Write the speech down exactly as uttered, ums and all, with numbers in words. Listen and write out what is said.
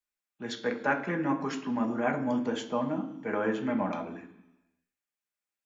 L'espectacle no acostuma a durar molta estona, però és memorable.